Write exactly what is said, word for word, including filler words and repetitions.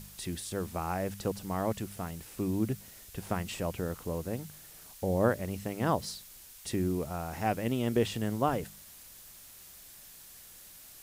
to survive till tomorrow, to find food, to find shelter or clothing, or anything else, to uh, have any ambition in life.